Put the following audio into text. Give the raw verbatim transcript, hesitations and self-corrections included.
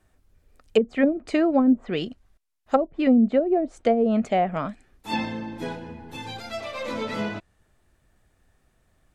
It's room two one three. Hope you enjoy your stay in Tehran.